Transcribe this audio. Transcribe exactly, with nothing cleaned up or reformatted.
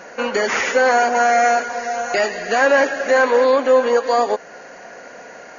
دساها كذبت ثمود بطغواها